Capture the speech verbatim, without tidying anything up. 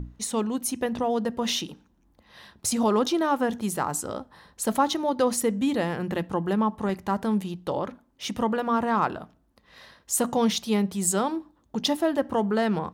soluții pentru a o depăși. Psihologii ne avertizează să facem o deosebire între problema proiectată în viitor și problema reală. Să conștientizăm cu ce fel de problemă